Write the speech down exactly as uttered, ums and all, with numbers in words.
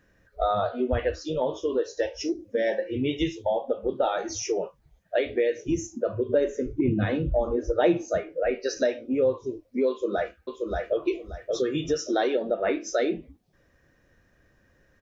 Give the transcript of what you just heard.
Uh, you might have seen also the statue where the images of the Buddha is shown, right? Where he's, the Buddha is simply lying on his right side, right? Just like we also we also lie, also lie. Okay, so he just lie on the right side.